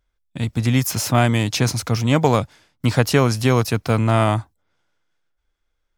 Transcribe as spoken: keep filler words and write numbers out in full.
и поделиться с вами, честно скажу, не было. Не хотелось сделать это на